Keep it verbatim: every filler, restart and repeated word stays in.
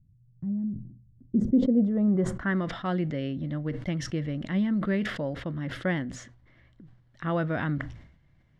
I am, especially during this time of holiday, you know, with Thanksgiving, I am grateful for my friends. However, I'm